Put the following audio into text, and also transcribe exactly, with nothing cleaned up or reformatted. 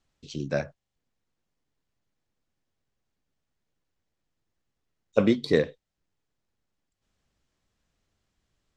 şekilde. Tabii ki.